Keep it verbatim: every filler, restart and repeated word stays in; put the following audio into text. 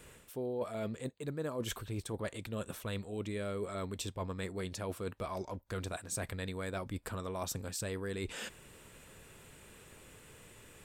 For um, in, in a minute, I'll just quickly talk about Ignite the Flame audio, um, which is by my mate Wayne Telford, but I'll, I'll go into that in a second anyway. That'll be kind of the last thing I say, really.